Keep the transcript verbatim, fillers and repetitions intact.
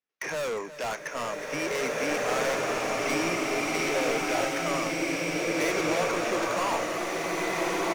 co dot com, D A V I D C O dot com. David, welcome to the call.